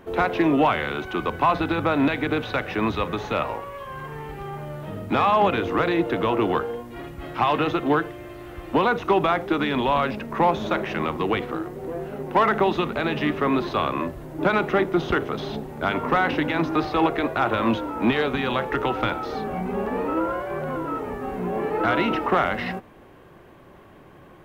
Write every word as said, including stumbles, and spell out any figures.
attaching wires to the positive and negative sections of the cell. Now it is ready to go to work. How does it work? Well, let's go back to the enlarged cross-section of the wafer. Particles of energy from the sun penetrate the surface and crash against the silicon atoms near the electrical fence. At each crash,